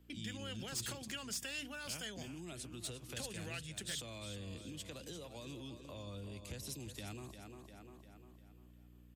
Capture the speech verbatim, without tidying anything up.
People in West Coast get on the stage. What else ja, they want? Men nu er han altså blevet taget på fast gerning. Så øh, nu skal der edderrømme ud og øh, kaste sådan nogle stjerner.